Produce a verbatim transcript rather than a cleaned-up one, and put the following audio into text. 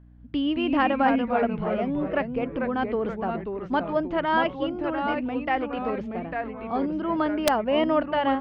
TV ಧಾರಾವಾಹಿಗಳ ಭಯಂಕರ ಕೆಟ್ಟ ಗುಣ ತೋರಿಸ್ತಾವ ಮತ್ ಒಂಥರ ಹಿಂದುಳಿದ ಮೆಂಟಾಲಿಟಿ ತೋರಿಸ್ತಾರ ಅಂದ್ರೂ ಮಂದಿ ಅವೇ ನೋಡ್ತಾರ.